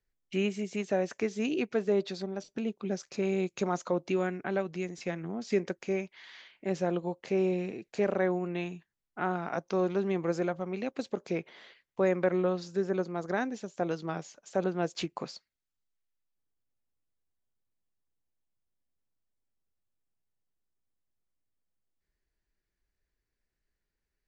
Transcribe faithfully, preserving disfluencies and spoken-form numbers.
Sí, sí, sí, sabes que sí, y pues de hecho son las películas que, que más cautivan a la audiencia, ¿no? Siento que es algo que, que reúne a, a todos los miembros de la familia, pues porque pueden verlos desde los más grandes hasta los más, hasta los más chicos.